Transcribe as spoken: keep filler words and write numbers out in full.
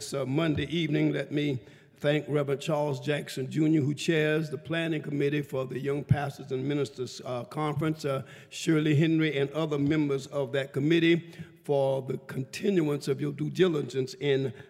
Uh, Monday evening, let me thank Reverend Charles Jackson, Junior, who chairs the planning committee for the Young Pastors and Ministers uh, Conference, uh, Shirley Henry, and other members of that committee for the continuance of your due diligence in